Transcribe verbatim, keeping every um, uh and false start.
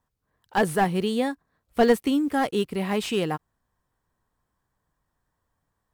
الظاہریہ فلسطین کا ایک رہائشی علاقہ